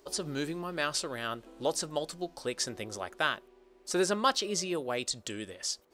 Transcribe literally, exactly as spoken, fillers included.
lots of moving my mouse around, lots of multiple clicks and things like that. So there's a much easier way to do this.